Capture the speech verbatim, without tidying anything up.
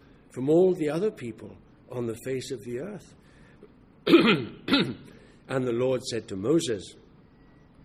from all the other people on the face of the earth. And the Lord said to Moses,